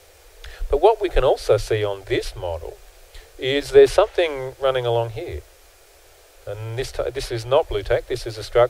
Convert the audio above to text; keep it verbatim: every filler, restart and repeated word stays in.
But what we can also see on this model is there's something running along here. And this, this is not BlueTAC, this is a struct